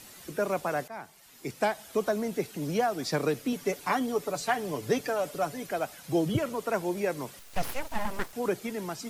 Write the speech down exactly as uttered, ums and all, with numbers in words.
Terra para acá. Está totalmente estudiado y se repite año tras año, década tras década, gobierno tras gobierno. Los más pobres tienen más hijos.